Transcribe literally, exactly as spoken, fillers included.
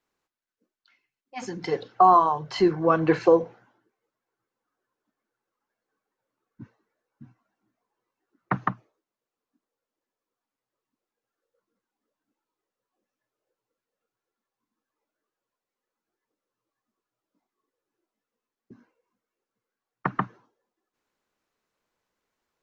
Isn't it all too wonderful?